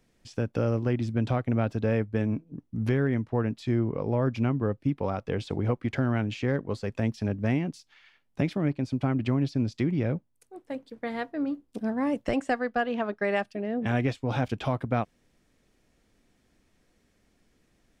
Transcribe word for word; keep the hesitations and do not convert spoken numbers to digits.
that the ladies have been talking about today have been very important to a large number of people out there. So we hope you turn around and share it. We'll say thanks in advance. Thanks for making some time to join us in the studio. Well, thank you for having me. All right. Thanks, everybody. Have a great afternoon. And I guess we'll have to talk about